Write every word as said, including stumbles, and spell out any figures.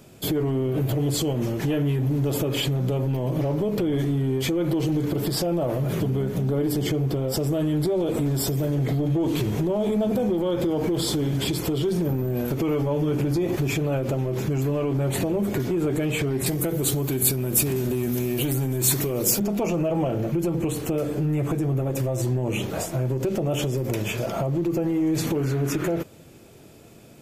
Сферу информационную я в ней достаточно давно работаю, и человек должен быть профессионалом, чтобы говорить о чем-то сознанием дела и сознанием глубоким. Но иногда бывают и вопросы чисто жизненные, которые волнуют людей, начиная там от международной обстановки и заканчивая тем, как вы смотрите на те или иные жизненные ситуации. Это тоже нормально. Людям просто необходимо давать возможность. А вот это наша задача. А будут они ее использовать и как?